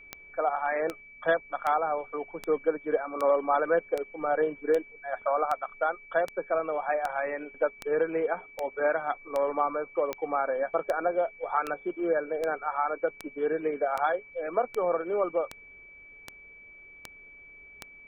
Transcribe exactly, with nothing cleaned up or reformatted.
kala ahaayeen qayb dhaqaalaha wuxuu ku soo gali jiray ama nolol maalmeedka ay ku maareyn jireen in ay xoolaha dhaqtaan qaybta kalena waxay ahaayeen dad beeraley ah oo beeraha nolol maalmeedkooda ku maareeya marka anaga waxaan nasiib u yeelnay inaan ahaano dadkii beeraleyda ahay markii hore nin walba